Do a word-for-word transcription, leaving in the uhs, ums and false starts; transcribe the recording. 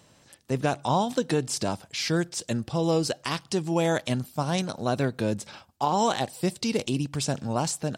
They've got all the good stuff, shirts and polos, activewear, and fine leather goods, all at fifty to eighty percent less than